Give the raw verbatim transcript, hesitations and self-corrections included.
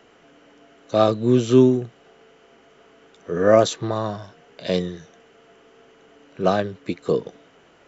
Kalguksu Rajma and Lime Pickle